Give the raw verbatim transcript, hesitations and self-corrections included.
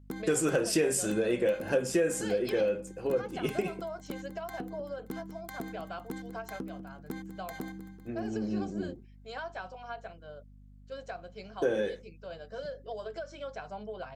就是很现实的一个很现实的一个问题。他讲那么多，其实高谈阔论，他通常表达不出他想表达的，你知道吗？嗯、但是就是你要假装他讲的，就是讲的挺好的，也挺对的。可是我的个性又假装不来。